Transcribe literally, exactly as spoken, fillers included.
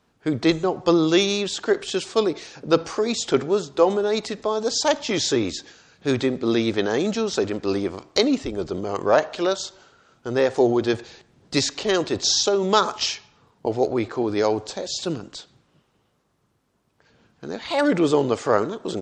who did not believe Scriptures fully. The priesthood was dominated by the Sadducees, who didn't believe in angels, they didn't believe of anything of the miraculous, and therefore would have discounted so much of what we call the Old Testament. And now Herod was on the throne. That wasn't